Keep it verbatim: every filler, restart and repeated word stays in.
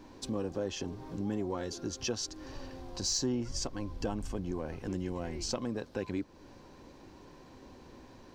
Its motivation in many ways is just to see something done for Niue in the Niue, something that they can be